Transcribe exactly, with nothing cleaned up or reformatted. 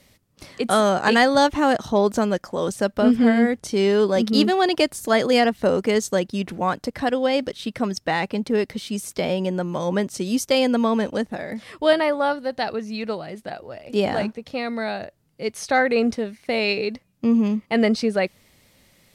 It's, oh, and it, I love how it holds on the close-up of mm-hmm. her, too. Like, mm-hmm. even when it gets slightly out of focus, like, you'd want to cut away, but she comes back into it because she's staying in the moment, so you stay in the moment with her. Well, and I love that that was utilized that way. Yeah. Like, the camera, it's starting to fade, mm-hmm. and then she's like,